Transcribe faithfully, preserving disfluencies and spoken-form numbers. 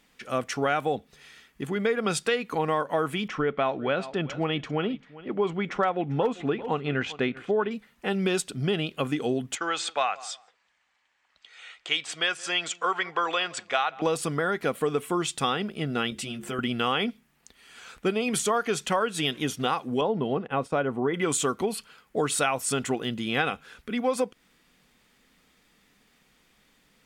of travel. If we made a mistake on our R V trip out west in twenty twenty, it was we traveled mostly on Interstate forty and missed many of the old tourist spots. Kate Smith sings Irving Berlin's God Bless America for the first time in nineteen thirty-nine. The name Sarkis Tarzian is not well known outside of radio circles or South Central Indiana, but he was a